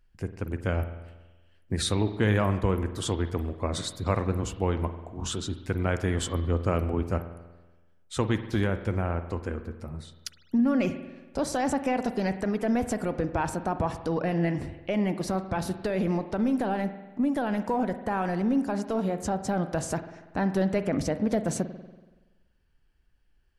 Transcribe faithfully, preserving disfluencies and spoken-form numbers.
että mitä niissä lukee ja on toimittu soviton mukaisesti, harvennusvoimakkuus ja sitten näitä, jos on jotain muita sovittuja, että nämä toteutetaan. No niin, tuossa Esa kertokin, että mitä Metsä Groupin päässä tapahtuu ennen, ennen kuin sä oot päässyt töihin, mutta minkälainen, minkälainen kohde tämä on, eli minkälaiset ohjeet sä oot saanut tässä tämän työn tekemiseen, että mitä tässä